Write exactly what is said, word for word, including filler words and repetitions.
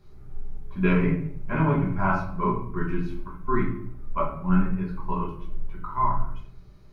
Today, anyone can pass both bridges for free, but one is closed to cars.